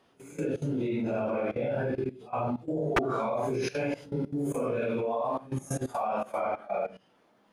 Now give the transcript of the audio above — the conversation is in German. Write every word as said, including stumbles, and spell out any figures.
liegen dabei mehrheitlich am orografisch rechten Ufer der Loire in Zentralfrankreich.